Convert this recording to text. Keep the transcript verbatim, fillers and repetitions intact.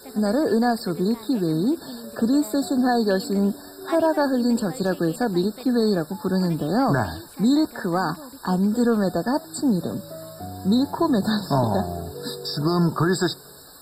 하나는 은하수 밀키웨이, 그리스 신화의 여신 헤라가 흘린 젖이라고 해서 밀키웨이라고 부르는데요. 네. 밀크와 안드로메다가 합친 이름 밀코메다입니다. 어, 지금 그리스